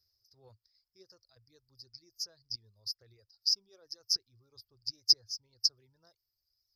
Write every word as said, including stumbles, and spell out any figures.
И этот обет будет длиться девяносто лет. В семье родятся и вырастут дети, сменятся времена